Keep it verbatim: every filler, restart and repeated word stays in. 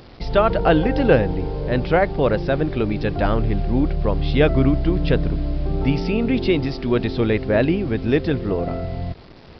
Start a little early and track for a seven kilometer downhill route from Siaguru to Chatru. The scenery changes to a desolate valley with little flora.